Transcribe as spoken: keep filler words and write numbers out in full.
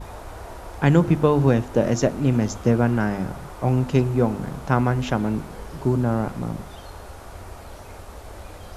I know people who have the exact name as Devan Nair, Ong Keng Yong, and Tharman Shanmugaratnam.